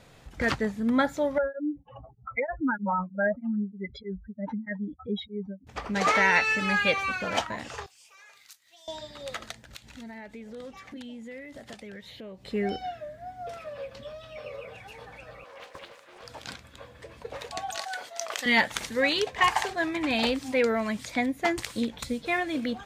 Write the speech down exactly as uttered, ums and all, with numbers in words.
Got this muscle rub. I got my mom, but I think I'm gonna use it too because I've been having issues with my back and my hips and stuff like that. And then I got these little tweezers. I thought they were so cute. I got three packs of lemonade. They were only ten cents each, so you can't really beat